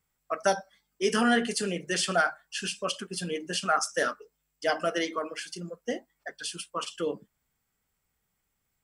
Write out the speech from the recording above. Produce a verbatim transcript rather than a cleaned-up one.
অর্থাৎ এই ধরনের কিছু নির্দেশনা, সুস্পষ্ট কিছু নির্দেশনা আসতে হবে যে আপনাদের এই কর্মসূচির মধ্যে একটা সুস্পষ্ট